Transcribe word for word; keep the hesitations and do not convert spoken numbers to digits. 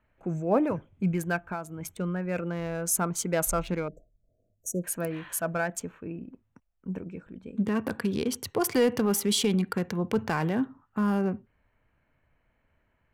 волю и безнаказанность, он, наверное, сам себя сожрет, всех своих собратьев и других людей. Да, так и есть. После этого священника этого пытали.